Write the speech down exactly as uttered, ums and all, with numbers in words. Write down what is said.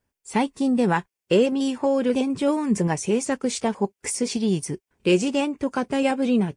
最近では、エイミー・ホールデン・ジョーンズが制作したフォックスシリーズ、レジデント型破りな